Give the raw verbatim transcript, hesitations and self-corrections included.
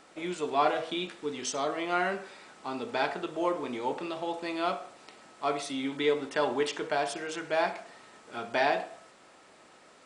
Use a lot of heat with your soldering iron on the back of the board when you open the whole thing up. Obviously you'll be able to tell which capacitors are back, uh, bad.